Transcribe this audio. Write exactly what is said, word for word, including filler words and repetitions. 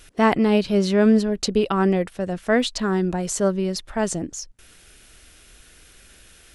That night his rooms were to be honored for the first time by Sylvia's presence.